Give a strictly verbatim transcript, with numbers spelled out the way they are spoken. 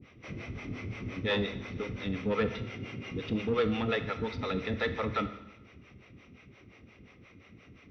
Yani ini bobet, betul bobet malaika ko sala ita tak parutan.